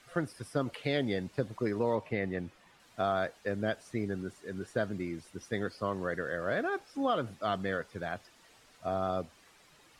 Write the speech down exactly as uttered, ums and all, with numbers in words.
reference to some canyon, typically Laurel Canyon, uh, and that scene in this in the seventies, the singer-songwriter era, and that's a lot of uh, merit to that. Uh,